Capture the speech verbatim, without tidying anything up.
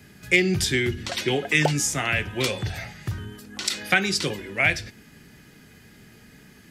into your inside world. Funny story, right?